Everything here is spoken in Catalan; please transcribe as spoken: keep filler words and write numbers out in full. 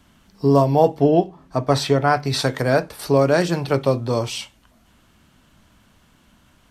L'amor pur, apassionat i secret floreix entre tots dos.